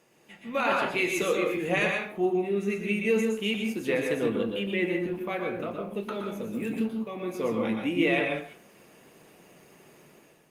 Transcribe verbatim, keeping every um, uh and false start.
But okay, so if you have cool music videos, keep suggesting on the email that you'll find on top of the comments on YouTube comments or my D M.